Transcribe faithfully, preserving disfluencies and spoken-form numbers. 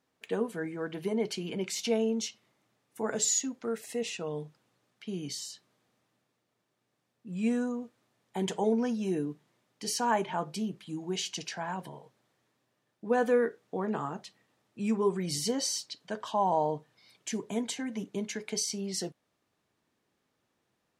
over your divinity in exchange for a superficial peace. You, and only you, decide how deep you wish to travel. Whether or not you will resist the call to enter the intricacies of